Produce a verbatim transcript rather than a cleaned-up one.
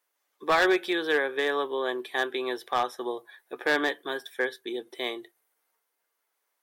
Barbecues are available and camping is possible. A permit must first be obtained.